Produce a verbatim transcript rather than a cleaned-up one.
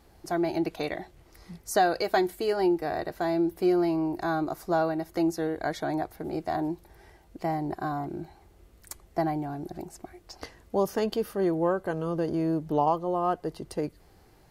It's our main indicator. So if I'm feeling good, if I'm feeling um, a flow, and if things are, are showing up for me, then then um, then I know I'm living smart. Well, thank you for your work. I know that you blog a lot, that you take